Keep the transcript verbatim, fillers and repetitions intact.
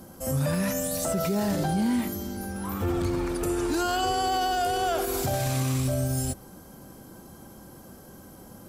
Wah, segarnya.